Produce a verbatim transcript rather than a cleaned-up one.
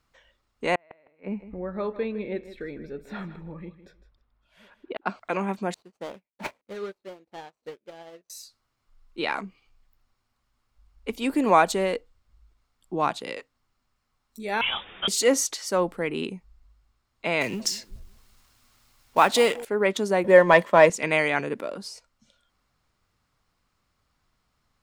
Yay. We're hoping it streams at some point. Yeah, I don't have much to say. It was fantastic, guys. Yeah. If you can watch it, watch it. Yeah. It's just so pretty. And watch it for Rachel Zegler, Mike Feist, and Ariana DeBose.